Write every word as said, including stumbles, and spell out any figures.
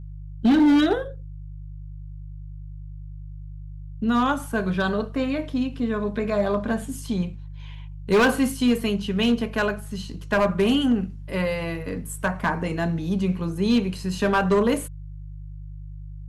Uhum. Nossa, eu já anotei aqui que já vou pegar ela para assistir. Eu assisti recentemente aquela que estava bem é, destacada aí na mídia, inclusive, que se chama Adolescente.